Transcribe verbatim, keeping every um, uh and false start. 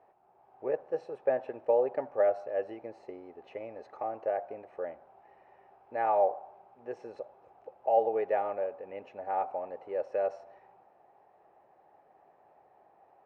With the suspension fully compressed, as you can see, the chain is contacting the frame. Now, this is all the way down at an inch and a half on the T S S.